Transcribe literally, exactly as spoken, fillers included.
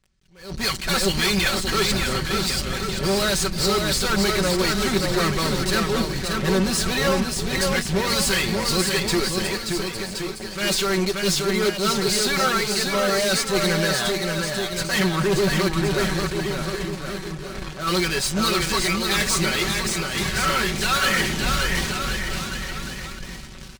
L P of Castlevania. In the last episode, we started making our way through the Carbuncle Temple, and in this video, expect more of the same. So let's get to it. The faster I can get this video done, the sooner I can get my ass taking a nap. I am really fucking bad. Now look at this, another fucking axe knife. Die, die, die.